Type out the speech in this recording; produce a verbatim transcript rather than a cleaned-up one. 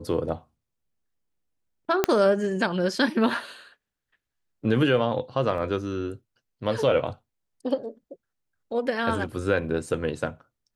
做得到。川普儿子长得帅吗？你不觉得吗？他长得就是蛮帅的吧？我我等下来，还是不是在你的审美上？